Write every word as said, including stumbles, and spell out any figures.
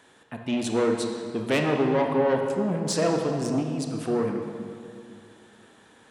At these words, the venerable Rock Ó threw himself on his knees before him.